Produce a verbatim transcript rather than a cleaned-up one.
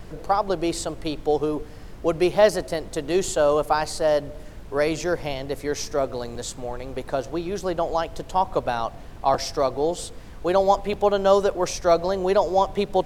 There'd probably be some people who would be hesitant to do so if I said, raise your hand if you're struggling this morning, because we usually don't like to talk about our struggles. We don't want people to know that we're struggling. We don't want people